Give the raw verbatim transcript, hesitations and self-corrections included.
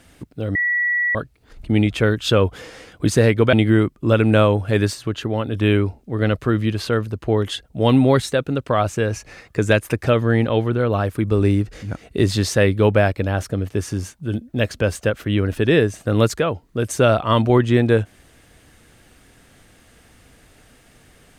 They're Mark Community Church. So we say, hey, go back to your group, let them know, hey, this is what you're wanting to do. We're going to approve you to serve the porch. One more step in the process, because that's the covering over their life, we believe, yeah. is just say, go back and ask them if this is the next best step for you. And if it is, then let's go. Let's uh, onboard you into